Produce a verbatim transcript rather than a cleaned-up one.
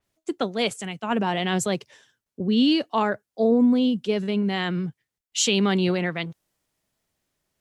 at the list and I thought about it and I was like, we are only giving them shame on you intervention